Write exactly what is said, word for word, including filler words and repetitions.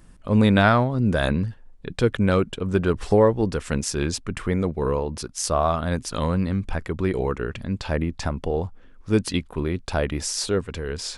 Only now and then it took note of the deplorable differences between the worlds it saw in its own impeccably ordered and tidy temple with its equally tidy servitors.